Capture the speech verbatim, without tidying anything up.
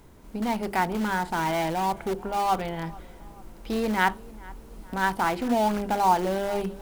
วินัยคือการที่มาสายหลายรอบทุกรอบเลยนะพี่นัดมาสายชั่วโมงนึงตลอดเลย